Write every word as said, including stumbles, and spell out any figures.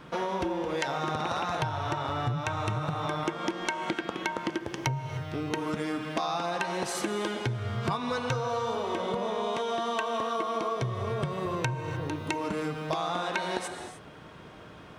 ओ यारा गुर पारस हम लोग गुर पारस